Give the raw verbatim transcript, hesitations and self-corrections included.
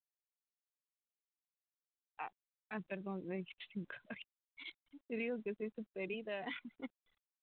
Ah, ah, perdón, veinticinco. Te digo que soy súper ida.